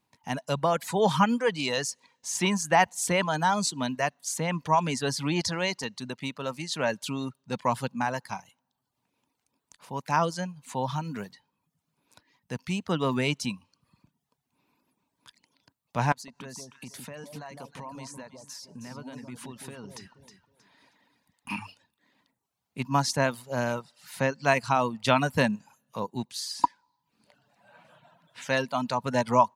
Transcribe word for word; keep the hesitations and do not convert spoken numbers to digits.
And about four hundred years since that same announcement, that same promise was reiterated to the people of Israel through the prophet Malachi. four thousand four hundred. The people were waiting. Perhaps it was. It felt like a promise that's never going to be fulfilled. It must have uh, felt like how Jonathan, oh oops, felt on top of that rock